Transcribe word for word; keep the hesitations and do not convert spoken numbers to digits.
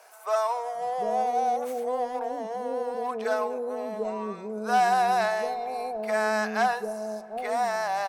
فروجهم ذلك أزكى